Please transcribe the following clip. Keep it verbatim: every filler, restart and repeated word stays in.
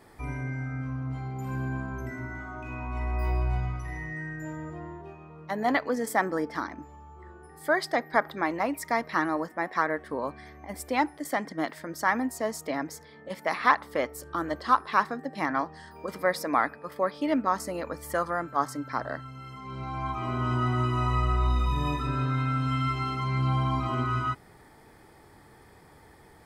And then it was assembly time. First, I prepped my night sky panel with my powder tool and stamped the sentiment from Simon Says Stamps, "If the hat fits," on the top half of the panel with Versamark before heat embossing it with silver embossing powder.